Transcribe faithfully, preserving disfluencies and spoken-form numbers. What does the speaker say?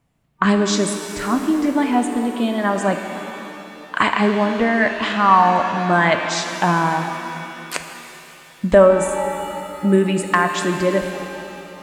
I was just talking to my husband again, and I was like, I, I wonder how much uh, those movies actually did affect